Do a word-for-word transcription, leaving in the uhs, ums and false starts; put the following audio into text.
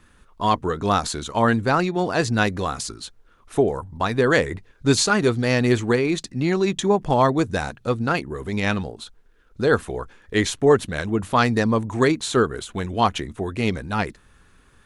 Opera glasses are invaluable as night glasses, for, by their aid, the sight of man is raised nearly to a par with that of night-roving animals. Therefore, a sportsman would find them of great service when watching for game at night.